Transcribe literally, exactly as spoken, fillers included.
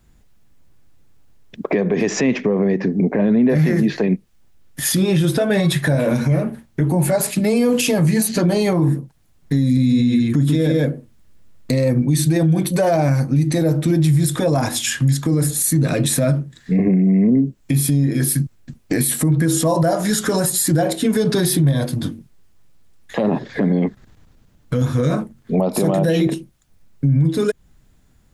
Porque é recente, provavelmente. O cara nem deve ter É, visto ainda. sim, justamente, cara. Aham. Eu confesso que nem eu tinha visto também, eu, e, porque é, isso daí é muito da literatura de viscoelástico, viscoelasticidade, sabe? Uhum. Esse, esse, esse foi um pessoal da viscoelasticidade que inventou esse método. Caraca, meu. Aham. Só que Matemática. daí, muito